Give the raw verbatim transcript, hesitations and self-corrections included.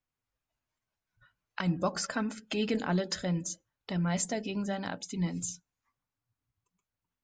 Ein Boxkampf gegen alle Trends, der Meister gegen seine Abstinenz.